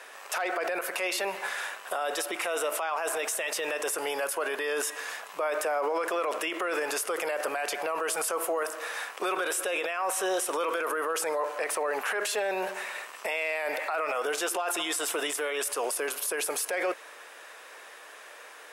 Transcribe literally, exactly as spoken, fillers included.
type identification. Uh, just because a file has an extension, that doesn't mean that's what it is. But uh, we'll look a little deeper than just looking at the magic numbers and so forth. A little bit of steg analysis, a little bit of reversing X O R encryption, and I don't know, there's just lots of uses for these various tools. There's, there's some stego